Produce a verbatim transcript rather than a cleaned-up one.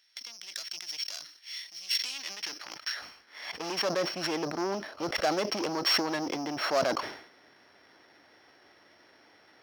Den Blick auf die Gesichter. Sie stehen im Mittelpunkt. Elisabeth Vigée-Lebrun rückt damit die Emotionen in den Vordergrund.